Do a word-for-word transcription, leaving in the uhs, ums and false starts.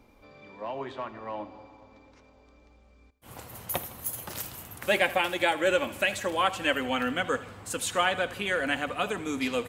You were always on your own. I think I finally got rid of them. Thanks for watching, everyone. Remember, subscribe up here, and I have other movie locations.